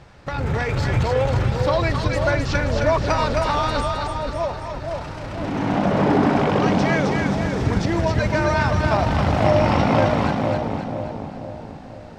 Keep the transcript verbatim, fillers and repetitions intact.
Front brakes at all, solid suspension, rock hard tires. Like you, would you want to go out?